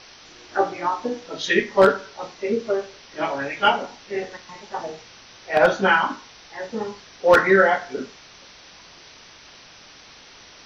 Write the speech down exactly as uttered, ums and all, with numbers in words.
of the office of city clerk of city clerk in Atlantic Valley, in Atlantic Valley, as now, as now, or hereafter,